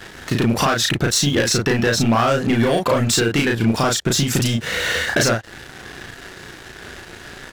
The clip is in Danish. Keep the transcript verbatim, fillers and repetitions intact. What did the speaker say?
det demokratiske parti, altså den der sådan meget New York-orienterede del af det demokratiske parti, fordi altså